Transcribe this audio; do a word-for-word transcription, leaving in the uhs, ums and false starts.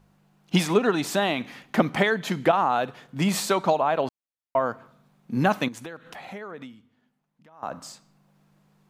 He's literally saying, compared to God, these so-called idols are nothings. They're parody gods.